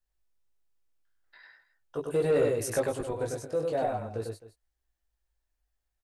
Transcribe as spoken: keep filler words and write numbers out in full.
तो फिर इसका कुछ वो कर सकते हो क्या मतलब?